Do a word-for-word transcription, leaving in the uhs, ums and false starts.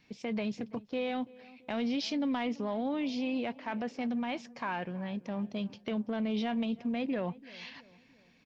excedência, porque é um, é um destino mais longe e acaba sendo mais caro, né? Então tem que ter um planejamento melhor.